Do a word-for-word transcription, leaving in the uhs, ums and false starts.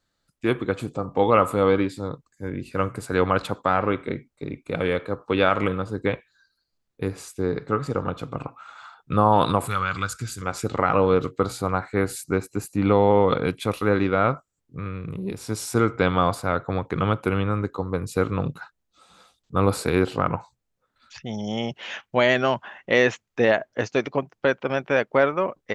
Yo de Pikachu tampoco la fui a ver y eso, que dijeron que salió Omar Chaparro y que, que, que había que apoyarlo y no sé qué. Este, creo que sí era Omar Chaparro. No, no fui a verla, es que se me hace raro ver personajes de este estilo hechos realidad. Mm, y ese es el tema, o sea, como que no me terminan de convencer nunca. No lo sé, es raro. Sí, bueno, este, estoy completamente de acuerdo.